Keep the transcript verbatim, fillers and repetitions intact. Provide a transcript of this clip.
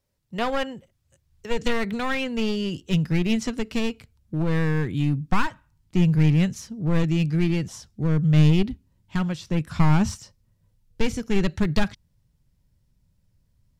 No one, that they're ignoring the ingredients of the cake, where you bought the ingredients, where the ingredients were made, how much they cost, basically the production.